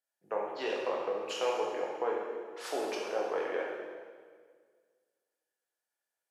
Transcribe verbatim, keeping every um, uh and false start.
农业和农村委员会副主任委员。